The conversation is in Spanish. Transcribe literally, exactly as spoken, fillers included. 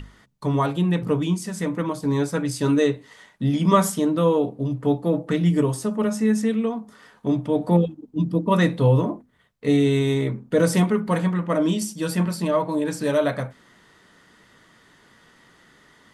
Como alguien de provincia, siempre hemos tenido esa visión de Lima siendo un poco peligrosa, por así decirlo, un poco, un poco de todo. Eh, pero siempre, por ejemplo, para mí, yo siempre soñaba con ir a estudiar a la